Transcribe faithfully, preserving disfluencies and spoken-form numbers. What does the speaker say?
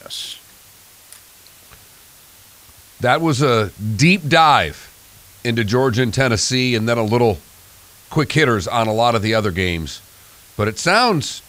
Yes. That was a deep dive into Georgia and Tennessee, and then a little quick hitters on a lot of the other games. But it sounds